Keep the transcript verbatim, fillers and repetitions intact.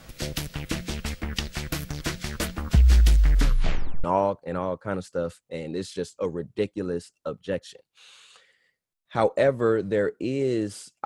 all and all kind of stuff, and it's just a ridiculous objection. However, there is